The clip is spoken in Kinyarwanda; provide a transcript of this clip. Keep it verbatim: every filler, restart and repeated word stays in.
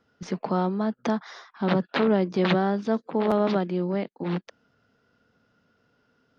kwezi kwa Mata abaturage baza kuba babariwe ubutabera